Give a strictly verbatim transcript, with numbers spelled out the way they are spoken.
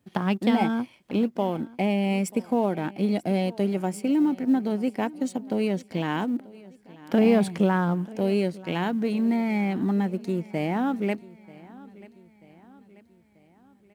Τάκια. Ναι. Λοιπόν, ε, στη χώρα, ε, το ηλιοβασίλεμα πρέπει να το δει κάποιος από το Eos Club. Το Eos Club. Ε, το Eos Club είναι μοναδική η θέα. Βλέπει